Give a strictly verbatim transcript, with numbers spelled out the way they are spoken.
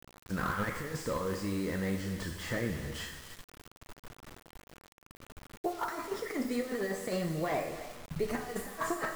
an anarchist, or is he an agent of change? Well, I think you can view it the same way, because that's what